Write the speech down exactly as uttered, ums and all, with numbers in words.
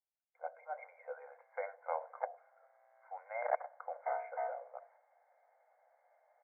La prima divisa del Central Coast fu nera con fascia gialla.